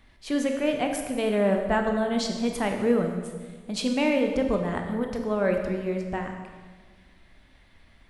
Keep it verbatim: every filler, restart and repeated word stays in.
She was a great excavator of Babylonish and Hittite ruins, and she married a diplomat who went to glory three years back.